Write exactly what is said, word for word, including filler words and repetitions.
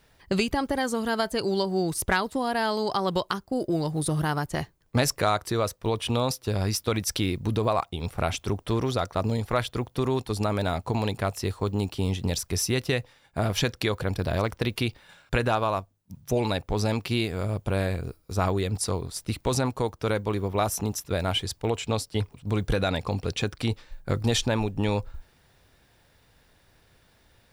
Vy tam teraz zohrávate úlohu správcu areálu, alebo akú úlohu zohrávate? Mestská akciová spoločnosť historicky budovala infraštruktúru, základnú infraštruktúru, to znamená komunikácie, chodníky, inžinierské siete, všetky okrem teda elektriky. Predávala voľné pozemky pre záujemcov z tých pozemkov, ktoré boli vo vlastníctve našej spoločnosti. Boli predané komplet všetky. K dnešnému dňu